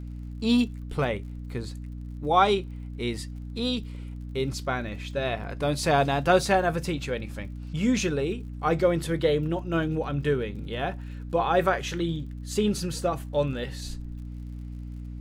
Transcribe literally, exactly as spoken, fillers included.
E play, because Y is E in Spanish. There, don't say I now. Don't say I never teach you anything. Usually, I go into a game not knowing what I'm doing, yeah. But I've actually seen some stuff on this,